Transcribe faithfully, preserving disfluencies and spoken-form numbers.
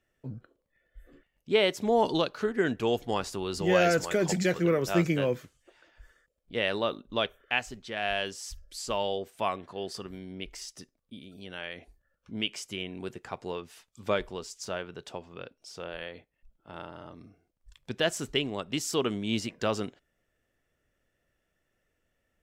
Yeah, it's more like Kruger and Dorfmeister was always. Yeah, it's, my it's exactly what I was that thinking was of. Yeah, like, like acid jazz, soul, funk, all sort of mixed, you know, mixed in with a couple of vocalists over the top of it. So, um, but that's the thing. Like this sort of music doesn't.